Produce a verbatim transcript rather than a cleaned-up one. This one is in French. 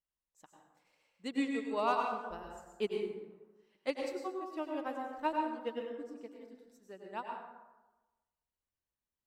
Ça. Début de bois, on passe, et des... Elle dit souvent que sur lui raser le crâne, on libérait beaucoup de cicatrices de toutes ces années-là.